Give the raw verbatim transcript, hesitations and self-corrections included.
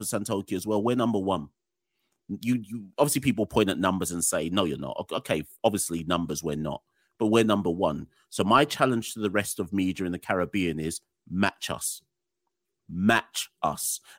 Santoki as well. We're number one. You, you obviously people point at numbers and say, no, you're not. Okay, obviously numbers we're not, but we're number one. So my challenge to the rest of media in the Caribbean is match us. Match us.